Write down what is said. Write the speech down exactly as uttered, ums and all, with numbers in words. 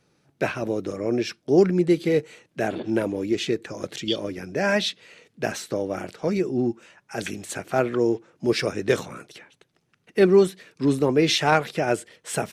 به هوادارانش قول میده که در نمایش تئاتری آیندهش دستاوردهای او از این سفر رو مشاهده خواهند کرد. امروز روزنامه شرق که از سفر